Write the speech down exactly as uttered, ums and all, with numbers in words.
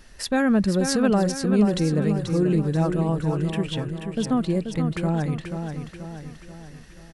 Experiment of a civilized community living wholly without art or literature has not yet been tried.